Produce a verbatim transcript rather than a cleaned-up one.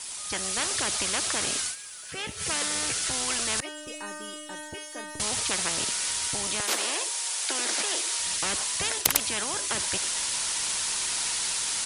चंदन का तिलक करें। फिर फल फूल नैवेद्य आदि अर्पित कर भोग चढ़ाएं। पूजा में तुलसी और तिल भी जरूर अर्पित